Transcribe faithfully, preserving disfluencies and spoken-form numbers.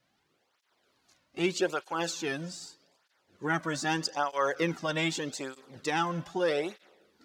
Each of the questions represents our inclination to downplay